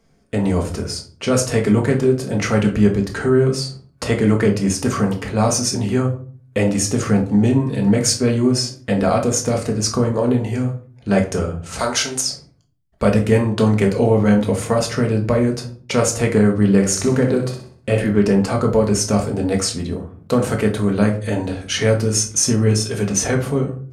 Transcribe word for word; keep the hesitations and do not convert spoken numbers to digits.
any of this. Just take a look at it and try to be a bit curious. Take a look at these different classes in here and these different min and max values and the other stuff that is going on in here, like the functions. But again, don't get overwhelmed or frustrated by it. Just take a relaxed look at it, and we will then talk about this stuff in the next video. Don't forget to like and share this series if it is helpful.